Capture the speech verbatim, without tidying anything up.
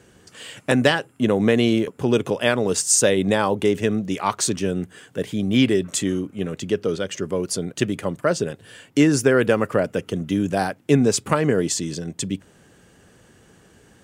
And that, you know, many political analysts say now gave him the oxygen that he needed to, you know, to get those extra votes and to become president. Is there a Democrat that can do that in this primary season to be